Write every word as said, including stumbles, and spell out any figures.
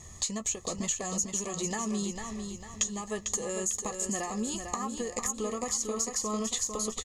Ci na przykład mieszkając z rodzinami, czy nawet z partnerami, aby eksplorować swoją seksualność w sposób